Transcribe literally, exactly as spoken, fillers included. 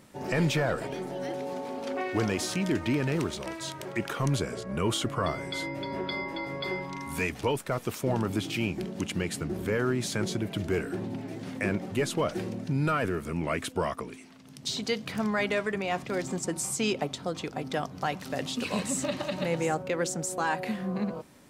and Jared. When they see their D N A results, it comes as no surprise. They've both got the form of this gene, which makes them very sensitive to bitter. And guess what? Neither of them likes broccoli. She did come right over to me afterwards and said, see, I told you I don't like vegetables. Maybe I'll give her some slack.